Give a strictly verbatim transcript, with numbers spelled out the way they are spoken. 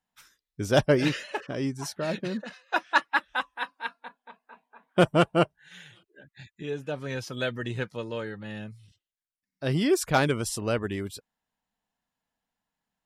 Is that how you how you describe him? He is definitely a celebrity HIPAA lawyer, man. Uh, he is kind of a celebrity, which